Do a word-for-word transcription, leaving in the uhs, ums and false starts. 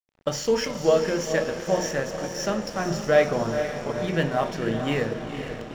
A social worker said the process could sometimes drag on for even up to a year.